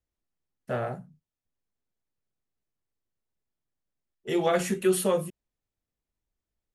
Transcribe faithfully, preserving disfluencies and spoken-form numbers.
Tá. Eu acho que eu só vi